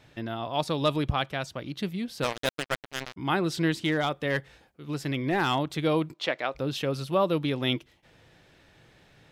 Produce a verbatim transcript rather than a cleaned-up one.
and uh, also lovely podcasts by each of you. So definitely recommend my listeners here out there listening now to go check out those shows as well. There'll be a link